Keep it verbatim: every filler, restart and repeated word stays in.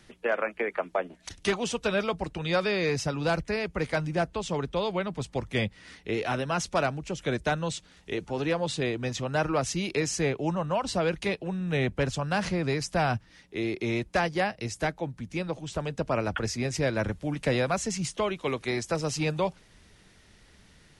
este arranque de campaña. Qué gusto tener la oportunidad de saludarte, precandidato, sobre todo, bueno, pues porque eh, además para muchos queretanos, eh, podríamos eh, mencionarlo así, es eh, un honor saber que un eh, personaje de esta eh, eh, talla está compitiendo justamente para la presidencia de la República, y además es histórico lo que estás haciendo.